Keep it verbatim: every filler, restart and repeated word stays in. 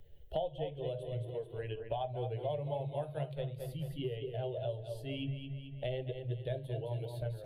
Paul J. Gillespie Incorporated, Bob Novig Automall, Mark Ronchetti C P A L L C, and the Dental Wellness Center.